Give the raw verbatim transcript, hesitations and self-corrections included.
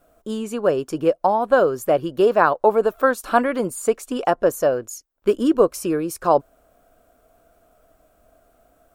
easy way to get all those that he gave out over the first one hundred sixty episodes. The ebook series called